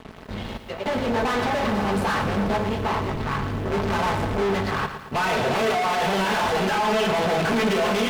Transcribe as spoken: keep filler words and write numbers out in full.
เดี๋ยวให้ทีมแม่บ้านเข้าไปทำความสะอาดในห้องให้ก่อนนะคะลูกค้ารอสักครู่นะคะไม่ผมไม่รออะไรทั้งนั้นผมจะเอาเงินของผมคืนเดี๋ยวนี้